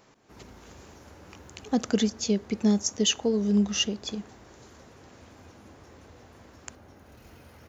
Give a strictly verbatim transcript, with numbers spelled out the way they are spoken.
открытие пятнадцатой школы в ингушетии